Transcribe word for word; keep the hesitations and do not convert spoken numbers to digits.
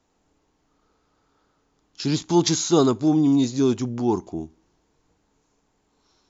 через полчаса напомни мне сделать уборку